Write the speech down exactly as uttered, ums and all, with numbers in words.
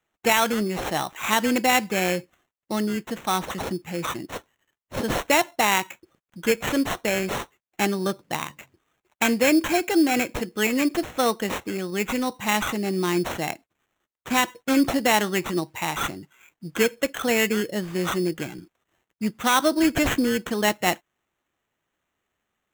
doubting yourself, having a bad day, or need to foster some patience. So step back, get some space, and look back. And then take a minute to bring into focus the original passion and mindset. Tap into that original passion. Get the clarity of vision again. You probably just need to let that